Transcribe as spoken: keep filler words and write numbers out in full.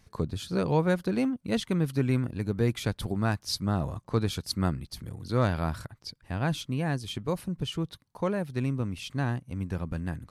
קודש. זה רוב ההבדלים. יש גם הבדלים לגבי כשהתרומה עצמה או הקודש עצמם נטמעו. זו הערה אחת. הערה השנייה זה שבאופן פשוט כל ההבדלים במשנה הם מדרבנן.